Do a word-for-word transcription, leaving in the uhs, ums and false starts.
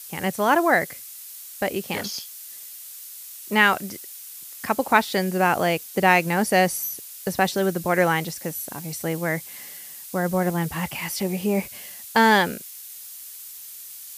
can. It's a lot of work, but you can. Yes. Now, a couple questions about like the diagnosis, especially with the borderline, just because obviously we're we're a borderline podcast over here. Um,